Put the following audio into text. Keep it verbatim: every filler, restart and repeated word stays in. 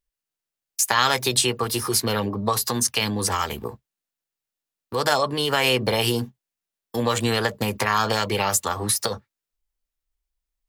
Stále tečie potichu smerom k Bostonskému zálivu. Voda obmýva jej brehy, umožňuje letnej tráve, aby rástla husto